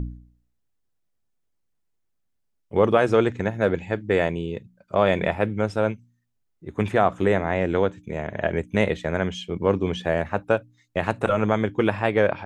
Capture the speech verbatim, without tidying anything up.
وبرضه عايز اقول لك ان احنا بنحب يعني، اه يعني احب مثلا يكون في عقليه معايا، اللي هو تت... يعني يعني نتناقش. يعني انا مش برضه مش ه- يعني حتى، يعني حتى لو انا بعمل كل حاجه